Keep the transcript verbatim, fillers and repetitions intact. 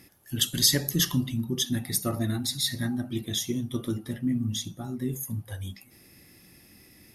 Els preceptes continguts en aquesta ordenança seran d'aplicació en tot el terme municipal de Fontanills.